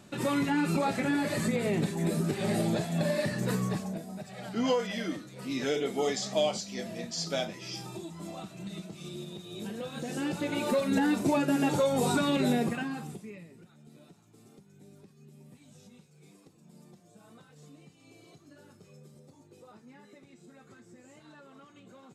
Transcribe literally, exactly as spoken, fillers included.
Con l'acqua grazie. Who are you? He heard a voice ask him in Spanish. Allontanatevi con l'acqua dalla console, grazie. Bagnatevi sulla passerella o non in